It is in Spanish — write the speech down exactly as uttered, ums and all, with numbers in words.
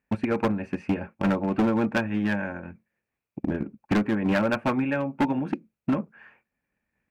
música por necesidad. Bueno, como tú me cuentas, ella eh, creo que venía de una familia un poco música, ¿no?